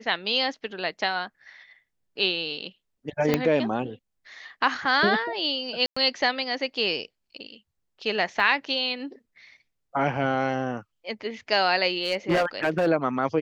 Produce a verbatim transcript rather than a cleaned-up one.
amigas, pero la chava, eh, Era bien ¿sabe cae qué? mal. Ajá, y en un examen hace que, eh, que la saquen. Ajá. Entonces cabal ahí ella se Y la da cuenta. venganza de la mamá fue